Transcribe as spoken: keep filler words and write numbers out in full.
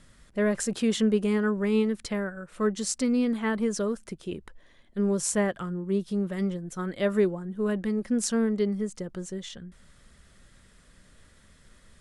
Their execution began a reign of terror, for Justinian had his oath to keep, and was set on wreaking vengeance on everyone who had been concerned in his deposition.